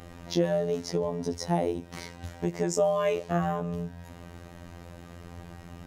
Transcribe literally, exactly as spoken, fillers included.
journey to undertake, because I am